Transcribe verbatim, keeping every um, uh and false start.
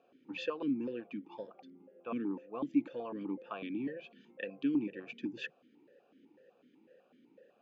Marcella Miller DuPont, daughter of wealthy Colorado pioneers and donators to the school.